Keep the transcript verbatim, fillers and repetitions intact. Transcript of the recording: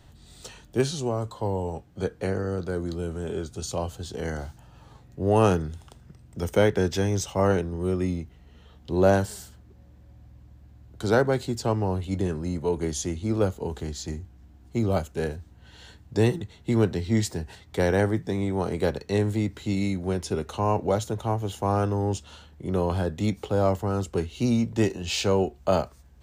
This is why I call the era that we live in is the softest era. One, the fact that James Harden really left, because everybody keep talking about he didn't leave O K C. He left O K C. He left there. Then he went to Houston, got everything he wanted. He got the M V P, went to the Western Conference Finals, you know, had deep playoff runs, but he didn't show up.